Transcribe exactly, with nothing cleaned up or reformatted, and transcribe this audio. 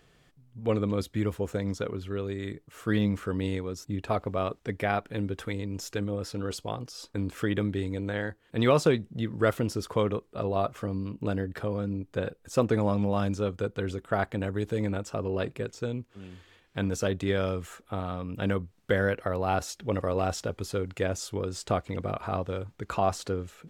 One of the most beautiful things that was really freeing for me was you talk about the gap in between stimulus and response and freedom being in there. And you also you reference this quote a lot from Leonard Cohen, that something along the lines of that there's a crack in everything and that's how the light gets in. Mm. And this idea of, um, I know Barrett, our last, one of our last episode guests, was talking about how the, the cost of